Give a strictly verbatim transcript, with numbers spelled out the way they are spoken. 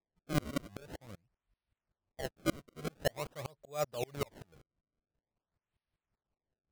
ଅତି ଭିତରୁ ଶହ ଶହ କୁଆ ଦଉଡ଼ି ରଖିଲେ।